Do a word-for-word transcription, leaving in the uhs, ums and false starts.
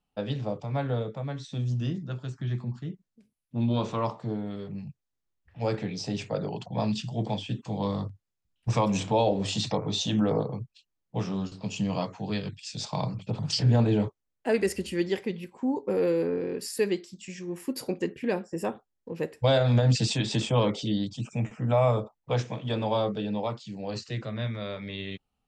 La ville va pas mal, euh, pas mal se vider, d'après ce que j'ai compris. Donc bon, il va falloir que, ouais, que j'essaye, je sais pas, de retrouver un petit groupe ensuite pour, euh, pour faire du sport, ou si c'est pas possible, euh, bon, je, je continuerai à courir et puis ce sera tout à fait très bien déjà. Ah oui, parce que tu veux dire que du coup, euh, ceux avec qui tu joues au foot seront peut-être plus là, c'est ça, en fait? Ouais, même c'est sûr, c'est sûr euh, qu'ils qu'ils seront plus là. Euh, Après, je pense, il y en aura, bah, il y en aura qui vont rester quand même, euh, mais